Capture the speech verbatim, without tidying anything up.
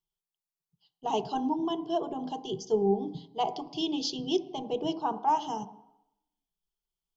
หลายคนมุ่งมั่นเพื่ออุดมคติสูงและทุกที่ในชีวิตเต็มไปด้วยความกล้าหาญ